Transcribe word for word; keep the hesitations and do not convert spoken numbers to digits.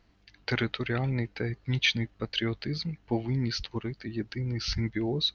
Територіальний та етнічний патріотизм повинні створити єдиний симбіоз